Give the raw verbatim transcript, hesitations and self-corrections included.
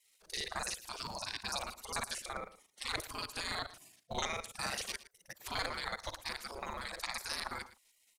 Okay, also ich brauche auch eine so eine zusätzliche Tankbrücke und äh, ich habe vorher mal geguckt, einfach um meine Tankstelle